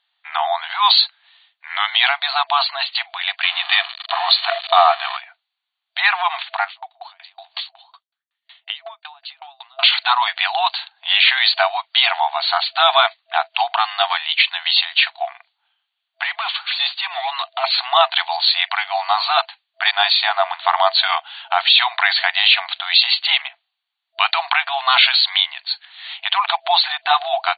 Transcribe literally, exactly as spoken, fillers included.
Но он вез, но меры безопасности были приняты просто адовые. Первым в прыжок уходил Вжух. Его пилотировал наш второй пилот, еще из того первого состава, отобранного лично весельчаком. Прибыв в систему, он осматривался и прыгал назад, принося нам информацию о всем происходящем в той системе. Потом прыгал наш эсминец, и только после того, как